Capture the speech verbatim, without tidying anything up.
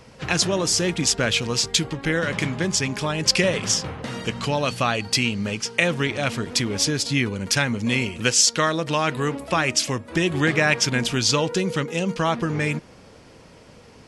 as well as safety specialists to prepare a convincing client's case. The qualified team makes every effort to assist you in a time of need. The Scarlett Law Group fights for big rig accidents resulting from improper maintenance.